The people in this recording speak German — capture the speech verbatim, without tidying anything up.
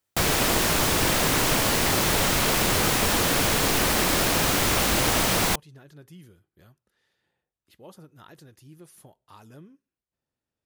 Brauchte ich eine Alternative, ja. Ich brauche eine Alternative vor allem,